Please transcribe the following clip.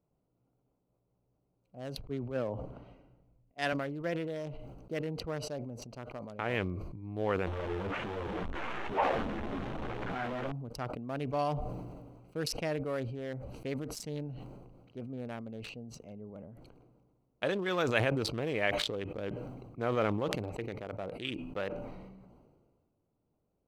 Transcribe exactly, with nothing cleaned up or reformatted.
As we will. Adam, are you ready to get into our segments and talk about Moneyball? I am more than ready. All right, Adam, we're talking Moneyball. First category here, favorite scene. Give me your nominations and your winner. I didn't realize I had this many, actually, but now that I'm looking, I think I got about eight. But